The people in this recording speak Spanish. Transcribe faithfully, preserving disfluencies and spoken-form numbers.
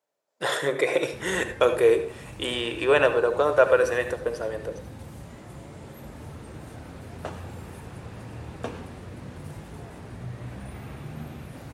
Ok, ok. Y, y bueno, pero ¿cuándo te aparecen estos pensamientos?